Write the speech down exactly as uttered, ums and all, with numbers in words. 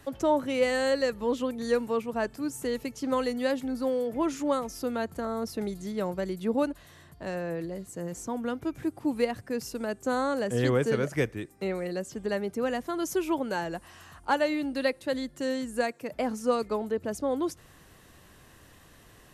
En temps réel, bonjour Guillaume, bonjour à tous. Et effectivement, les nuages nous ont rejoints ce matin, ce midi en Vallée du Rhône. Euh, là, ça semble un peu plus couvert que ce matin. La suite et ouais, ça va se gâter. Et ouais, la suite de la météo à la fin de ce journal. À la une de l'actualité, Isaac Herzog en déplacement en Australie.